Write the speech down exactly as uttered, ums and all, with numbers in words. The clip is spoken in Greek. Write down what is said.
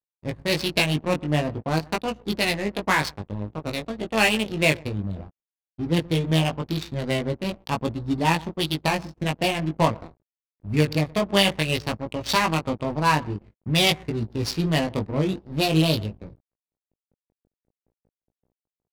Εχθές ήταν η πρώτη μέρα του Πάσχατος, ήταν δηλαδή το Πάσχα το ογδόκατο και τώρα είναι η δεύτερη μέρα. Η δεύτερη μέρα από τι συνοδεύεται? Από την κοιλιά σου που έχει τάσει στην απέναντι πόρτα. Διότι αυτό που έφαγες από το Σάββατο το βράδυ μέχρι και σήμερα το πρωί δεν λέγεται.